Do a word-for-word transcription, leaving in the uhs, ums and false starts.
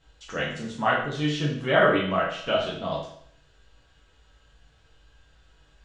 Strengthens my position very much, does it not?